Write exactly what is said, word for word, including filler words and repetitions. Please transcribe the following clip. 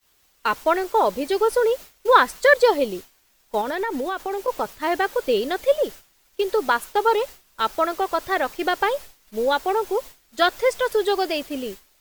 ଆପଣଙ୍କ ଅଭିଯୋଗ ଶୁଣି ମୁଁ ଆଶ୍ଚର୍ଯ୍ୟ ହେଲି, କ'ଣ ନା ମୁଁ ଆପଣଙ୍କୁ କଥା ହେବାକୁ ଦେଇନଥିଲି, କିନ୍ତୁ ବାସ୍ତବରେ ଆପଣଙ୍କ କଥା ରଖିବା ପାଇଁ ମୁଁ ଆପଣଙ୍କୁ ଯଥେଷ୍ଟ ସୁଯୋଗ ଦେଇଥିଲି।